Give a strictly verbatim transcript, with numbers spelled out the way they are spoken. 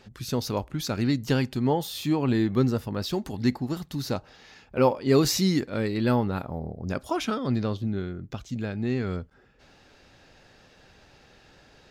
vous puissiez en savoir plus, arriver directement sur les bonnes informations pour découvrir tout ça. Alors, il y a aussi, euh, et là on, a, on, on est approche, hein, on est dans une partie de l'année... Euh,